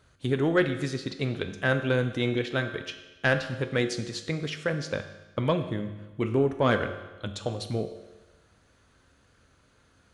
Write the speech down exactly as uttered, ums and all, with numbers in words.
He had already visited England and learned the English language, and he had made some distinguished friends there, among whom were Lord Byron and Thomas More.